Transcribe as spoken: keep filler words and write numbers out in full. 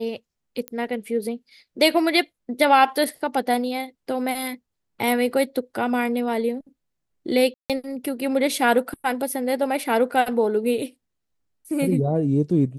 ये इतना कंफ्यूजिंग। देखो मुझे जवाब तो इसका पता नहीं है, तो मैं एਵੇਂ कोई तुक्का मारने वाली हूँ। लेकिन क्योंकि मुझे शाहरुख खान पसंद है तो मैं शाहरुख खान बोलूंगी। अरे यार, ये तो इत,